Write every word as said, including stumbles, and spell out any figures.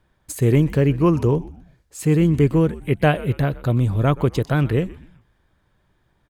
ᱥᱮᱨᱮᱧ ᱠᱟᱹᱨᱤᱜᱚᱞ ᱫᱚ ᱥᱮᱨᱮᱧ ᱵᱮᱜᱚᱨ ᱮᱴᱟᱜ ᱮᱴᱟᱜ ᱠᱟᱹᱢᱤ ᱦᱚᱨᱟ ᱠᱚ ᱪᱮᱛᱟᱱ ᱨᱮ